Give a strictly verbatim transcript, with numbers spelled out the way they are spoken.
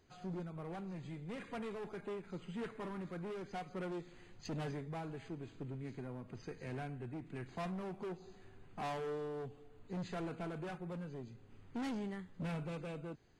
studio number one में जी नेक पने को कटे खसूसी खबरونه په دې حساب سره وي چې ناز اقبال د شوبس په دنیا کې دا واپس اعلان د دې پلیټ فارم نو کو او ان شاء الله تعالی بیا خو بنځي نه نه نه دا دا